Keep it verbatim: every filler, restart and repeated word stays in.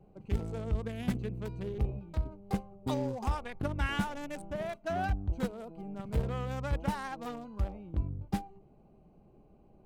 a case of engine fatigue. Oh, Harvey come out in his pickup truck in the middle of a driving rain.